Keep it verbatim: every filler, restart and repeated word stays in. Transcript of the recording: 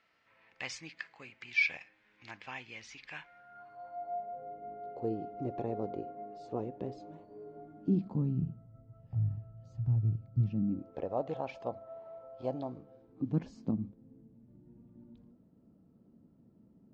Pesnik koji piše na dva jezika, koji ne prevodi svoje pesme i koji se bavi književnim prevodilaštvom, jednom vrstom